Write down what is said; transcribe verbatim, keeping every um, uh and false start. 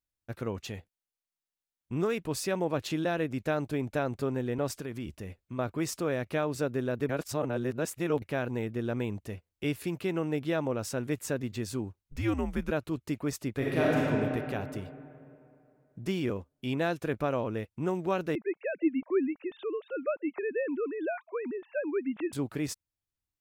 La croce. Noi possiamo vacillare di tanto in tanto nelle nostre vite, ma questo è a causa della depersonale della carne e della mente, e finché non neghiamo la salvezza di Gesù, Dio non vedrà tutti questi peccati come peccati. Dio, in altre parole, non guarda i peccati di quelli che sono salvati credendo nell'acqua e nel sangue di Gesù Cristo.